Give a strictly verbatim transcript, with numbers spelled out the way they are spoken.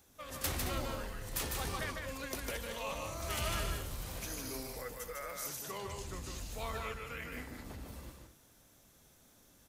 The ghost of Sparta thing.